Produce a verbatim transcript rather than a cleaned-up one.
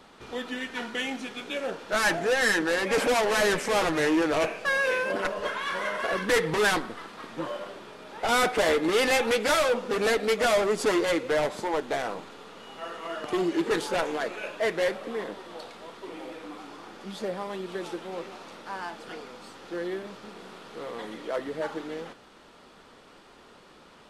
Where'd you eat them beans at the dinner? Ah, dinner, man. Just walk right in front of me, you know. A big blimp. Okay, he let me go. He let me go. He said, hey, Belle, slow it down. He, he could have something like, hey, babe, come here. You say, how long you been divorced? Uh, three years. Three years? Um, are you happy, man?